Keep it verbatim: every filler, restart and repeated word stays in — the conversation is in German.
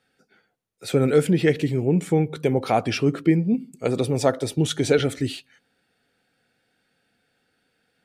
so einen öffentlich-rechtlichen Rundfunk demokratisch rückbinden, also dass man sagt, das muss gesellschaftlich